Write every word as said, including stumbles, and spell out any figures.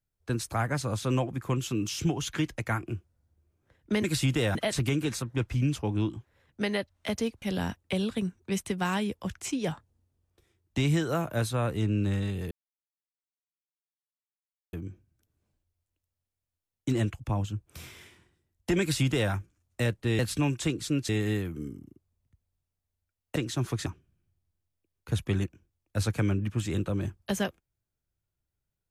den strækker sig, og så når vi kun sådan små skridt ad gangen. Men jeg kan sige, det er, at, til gengæld så bliver pinen trukket ud. Men er, er det ikke kalder aldring, hvis det varer i årtier? Det hedder altså en... Øh, øh, en andropause. Det man kan sige, det er, at, øh, at sådan nogle ting, sådan til, øh, ting som for eksempel kan spille ind. Altså kan man lige pludselig ændre med. Altså